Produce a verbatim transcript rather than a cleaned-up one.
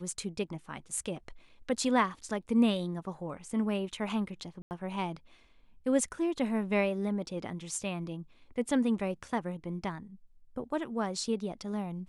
was too dignified to skip, but she laughed like the neighing of a horse and waved her handkerchief above her head. It was clear to her very limited understanding that something very clever had been done, but what it was she had yet to learn.